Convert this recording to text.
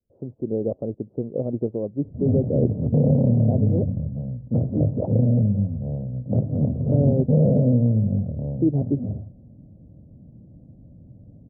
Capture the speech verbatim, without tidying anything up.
fünfzehnjähriger fand ich, den Film, fand ich das auch an sich sehr, sehr geil. Anime. Äh, den habe ich